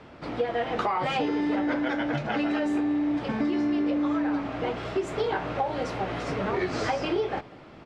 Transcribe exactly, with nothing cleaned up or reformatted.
together and play together. Because it gives me the honor, like he's there always for us, you know. Yes. I believe it.